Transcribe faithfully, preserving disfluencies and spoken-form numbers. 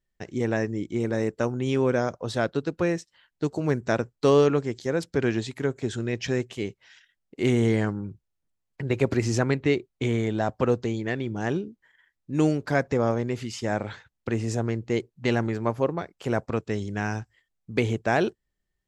y en la, de- y en la dieta omnívora. O sea, tú te puedes documentar todo lo que quieras, pero yo sí creo que es un hecho de que, em, de que precisamente eh, la proteína animal nunca te va a beneficiar precisamente de la misma forma que la proteína vegetal